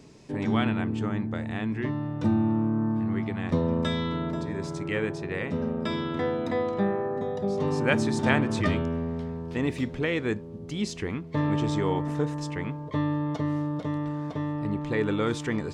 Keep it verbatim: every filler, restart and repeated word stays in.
twenty-one, and I'm joined by Andrew, and we're gonna do this together today. So, so that's your standard tuning. Then if you play the D string, which is your fifth string, and you play the low string at the